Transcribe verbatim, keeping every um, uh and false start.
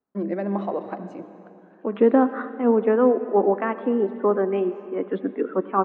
你那边那么好的环境。我觉得，哎，我觉得我我刚才听你说的那一些，就是比如说跳